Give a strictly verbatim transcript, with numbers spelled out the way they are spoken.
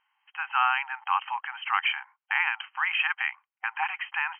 design and thoughtful construction, and free shipping. And that extends